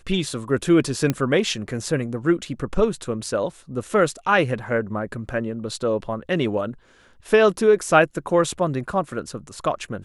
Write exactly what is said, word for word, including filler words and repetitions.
piece of gratuitous information concerning the route he proposed to himself, the first I had heard my companion bestow upon anyone, failed to excite the corresponding confidence of the Scotchman.